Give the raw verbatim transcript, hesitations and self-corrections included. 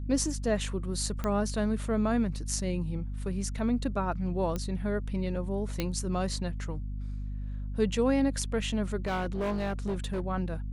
Missus Dashwood was surprised only for a moment at seeing him, for his coming to Barton was, in her opinion, of all things the most natural. Her joy and expression of regard long outlived her wonder,